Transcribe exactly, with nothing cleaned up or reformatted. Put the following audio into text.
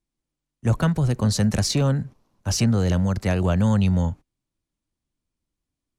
Los campos de concentración, haciendo de la muerte algo anónimo.